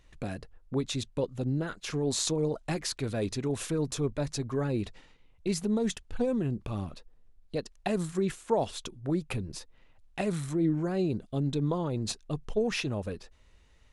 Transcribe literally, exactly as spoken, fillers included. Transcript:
bed, which is but the natural soil excavated or filled to a better grade, is the most permanent part. Yet every frost weakens, every rain undermines a portion of it.